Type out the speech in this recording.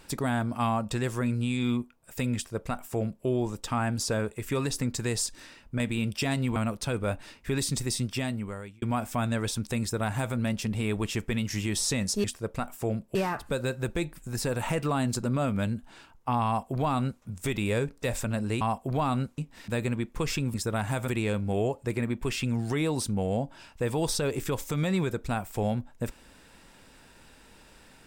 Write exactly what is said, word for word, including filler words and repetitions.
Instagram are delivering new things to the platform all the time. So if you're listening to this maybe in January and October, if you're listening to this in January, you might find there are some things that I haven't mentioned here which have been introduced since yeah. to the platform. Yeah. But the, the big the sort of headlines at the moment are one, video, definitely. Are one, they're going to be pushing things that I have a video more. They're going to be pushing Reels more. They've also, if you're familiar with the platform, they've